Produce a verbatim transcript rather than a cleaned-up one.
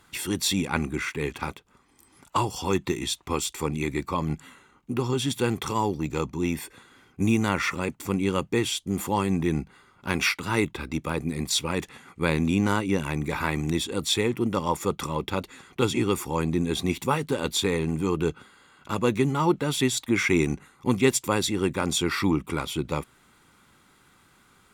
Fritz sie angestellt hat. Auch heute ist Post von ihr gekommen, doch es ist ein trauriger Brief. Nina schreibt von ihrer besten Freundin. Ein Streit hat die beiden entzweit, weil Nina ihr ein Geheimnis erzählt und darauf vertraut hat, dass ihre Freundin es nicht weitererzählen würde. Aber genau das ist geschehen, und jetzt weiß ihre ganze Schulklasse davon.